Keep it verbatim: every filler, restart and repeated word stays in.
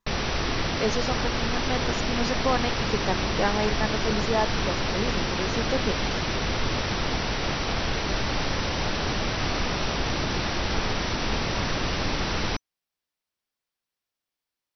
Esos son pequeñas metas que uno se pone y que también te van a ir dando felicidad y te hacen feliz. Entonces siento que